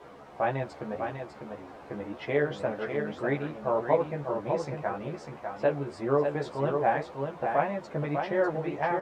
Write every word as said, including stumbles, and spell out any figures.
Finance Committee, Finance Committee, Committee Chair Senator Amy Grady, a Republican from Mason County, said with zero fiscal impact, the Finance Committee Chair will be asked